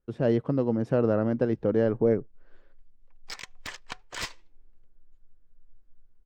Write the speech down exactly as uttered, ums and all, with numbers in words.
Entonces ahí es cuando comienza verdaderamente la historia del juego.